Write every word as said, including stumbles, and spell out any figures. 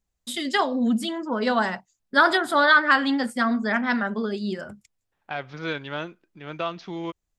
去就五斤左右哎，然后就说让他拎个箱子，让他还蛮不乐意的。哎，不是，你们你们当初